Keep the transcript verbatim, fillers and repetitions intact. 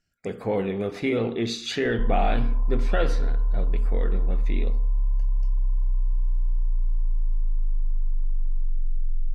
The Court of Appeal is chaired by the President of the Court of Appeal.